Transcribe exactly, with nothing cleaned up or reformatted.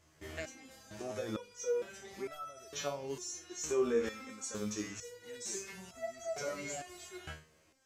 all day long. So we now know that Charles is still living in the seventies. Yes.